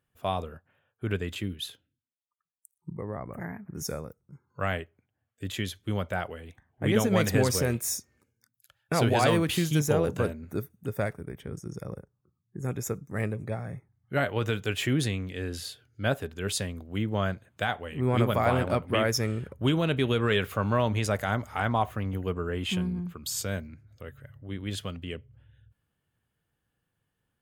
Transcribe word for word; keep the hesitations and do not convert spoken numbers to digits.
father, who do they choose? Baraba, Baraba. the zealot. Right. They choose, we want that way. We I guess don't it makes more way. sense. Not so why they would choose the zealot, then, but the the fact that they chose the zealot. He's not just a random guy. Right. Well, they're, they're choosing is method. They're saying we want that way. We want we a want violent, violent uprising. We, we want to be liberated from Rome. He's like, I'm I'm offering you liberation mm-hmm. from sin. Like we, we just want to be a